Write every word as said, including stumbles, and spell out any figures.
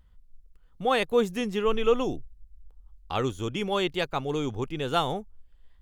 মই একৈছ দিন জিৰণি ল'লো আৰু যদি মই এতিয়া কামলৈ উভতি নাযাওঁ